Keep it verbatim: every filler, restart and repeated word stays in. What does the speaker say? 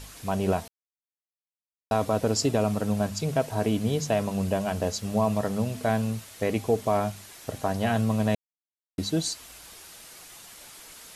Manila. Sahabat Resi, dalam renungan singkat hari ini saya mengundang Anda semua merenungkan perikopa pertanyaan mengenai Yesus